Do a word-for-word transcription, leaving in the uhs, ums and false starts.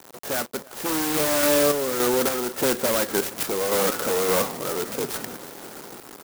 Tapatio, or whatever the tits. I like this Cholula, Cholula, whatever the tits.